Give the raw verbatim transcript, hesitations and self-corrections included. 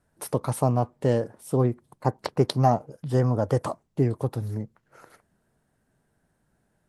つと重なって、すごい画期的なゲームが出たっていうことに